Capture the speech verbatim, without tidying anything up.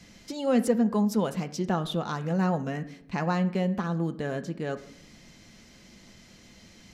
是因为这份工作我才知道说啊，原来我们台湾跟大陆的这个